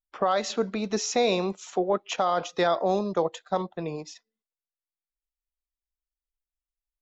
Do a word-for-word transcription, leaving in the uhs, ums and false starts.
Price would be the same. Ford charged their own daughter companies.